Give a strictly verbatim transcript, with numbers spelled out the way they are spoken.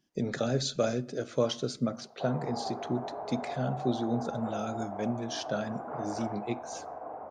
In Greifswald erforscht das Max-Planck-Institut die Kernfusionsanlage Wendelstein sieben X.